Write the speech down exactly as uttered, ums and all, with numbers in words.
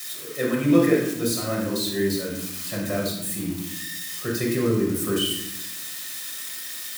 And when you look at the Silent Hill series at ten thousand feet, particularly the first